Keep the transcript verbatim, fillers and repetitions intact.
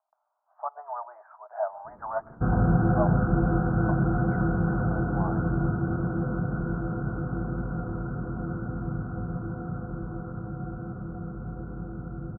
Funding release would have redirected the development of the future East-West line.